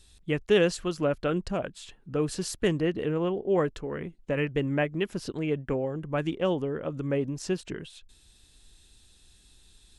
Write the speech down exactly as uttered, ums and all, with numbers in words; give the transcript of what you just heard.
Yet this was left untouched, though suspended in a little oratory that had been magnificently adorned by the elder of the maiden sisters.